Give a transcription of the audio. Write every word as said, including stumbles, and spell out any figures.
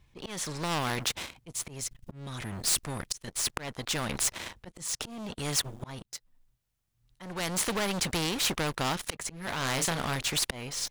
It is large. It's these modern sports that spread the joints, but the skin is white. And when's the wedding to be? She broke off, fixing her eyes on Archer's face.